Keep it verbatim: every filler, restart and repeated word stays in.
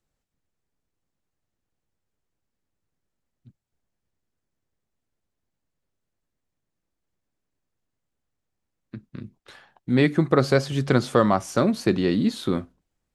Meio que um processo de transformação, seria isso?